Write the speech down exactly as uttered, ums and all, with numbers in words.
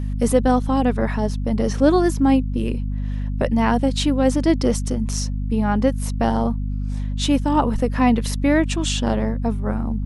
Isabel thought of her husband as little as might be, but now that she was at a distance, beyond its spell, she thought with a kind of spiritual shudder of Rome.